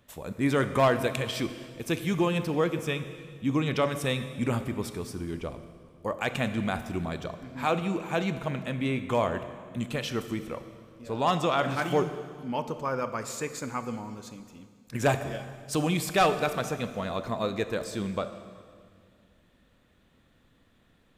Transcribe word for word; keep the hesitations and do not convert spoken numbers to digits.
These are guards that can't shoot. It's like you going into work and saying, you going to your job and saying, you don't have people skills to do your job. Or I can't do math to do my job. How do you how do you become an N B A guard and you can't shoot a free throw? Yeah. So Lonzo averages how do you four, multiply that by six and have them all on the same team? Exactly. Yeah. So when you scout, that's my second point. I'll, I'll get there soon, but